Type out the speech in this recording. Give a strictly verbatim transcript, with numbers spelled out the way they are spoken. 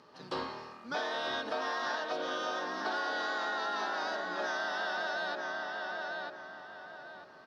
Manhattan.